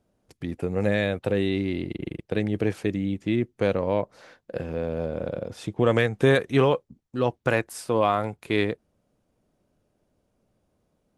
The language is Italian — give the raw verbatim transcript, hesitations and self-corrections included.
capito? Non è tra i, tra i miei preferiti, però eh, sicuramente io lo, lo apprezzo anche